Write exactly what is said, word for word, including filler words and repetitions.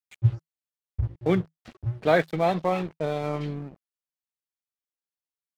Und gleich zum Anfang, ähm,